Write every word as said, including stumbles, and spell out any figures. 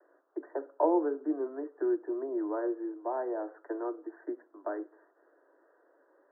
It has always been a mystery to me why this bias cannot be fixed by